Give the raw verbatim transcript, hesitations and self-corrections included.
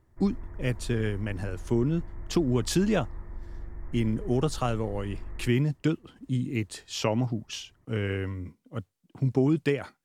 ud, at øh, man havde fundet to uger tidligere en otteogtredive-årig kvinde død i et sommerhus. Øh, og hun boede der